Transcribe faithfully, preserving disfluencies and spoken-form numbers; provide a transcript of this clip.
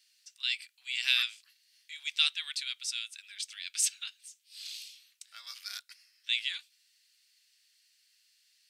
Like, we have... We thought there were two episodes, and there's three episodes. I love that. Thank you.